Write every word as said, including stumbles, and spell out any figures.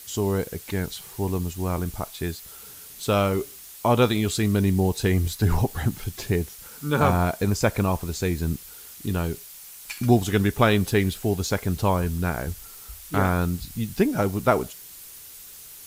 saw it against Fulham as well in patches. So I don't think you'll see many more teams do what Brentford did no. uh, in the second half of the season. You know, Wolves are going to be playing teams for the second time now, yeah. and you'd think that would, that would